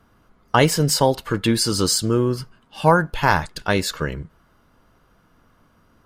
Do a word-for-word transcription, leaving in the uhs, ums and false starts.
Ice and salt produces a smooth, hard-packed ice cream.